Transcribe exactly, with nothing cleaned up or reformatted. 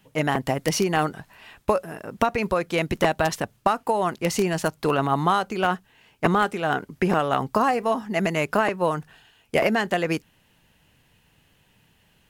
emäntä, että siinä on, papinpoikien pitää päästä pakoon ja siinä sattuu olemaan maatila ja maatilan pihalla on kaivo, ne menee kaivoon ja emäntä levittää